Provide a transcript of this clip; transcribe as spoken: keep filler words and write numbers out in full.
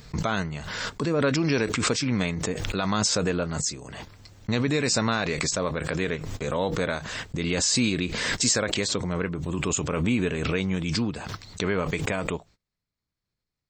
campagna, poteva raggiungere più facilmente la massa della nazione. Nel vedere Samaria che stava per cadere per opera degli Assiri, si sarà chiesto come avrebbe potuto sopravvivere il regno di Giuda, che aveva peccato